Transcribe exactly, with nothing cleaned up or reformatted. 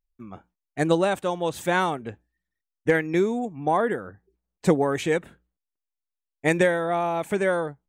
and the left almost found their new martyr to worship, and their uh, for their